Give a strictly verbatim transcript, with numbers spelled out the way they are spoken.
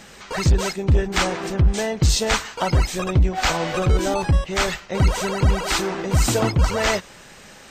Cause you're looking good, not to mention I've been feeling you on the low here, and you're feeling me too, it's so clear.